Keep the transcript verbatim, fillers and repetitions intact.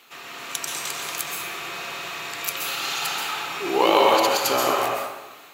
Wow, esto está